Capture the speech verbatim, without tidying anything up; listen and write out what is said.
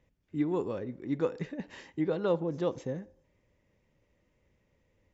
you work [what] you you got you got a lot of odd jobs sia